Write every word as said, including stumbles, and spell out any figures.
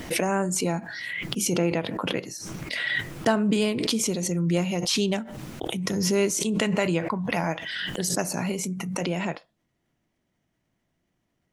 Francia, quisiera ir a recorrer eso. También quisiera hacer un viaje a China, entonces intentaría comprar los pasajes, intentaría dejar